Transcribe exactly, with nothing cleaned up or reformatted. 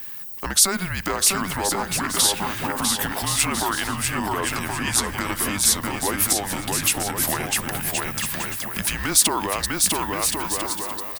I'm excited to be back here with Robert Lewis for the conclusion of our interview about the amazing benefits of a lifelong engagement in philanthropy. If you missed our last, missed our last, our last,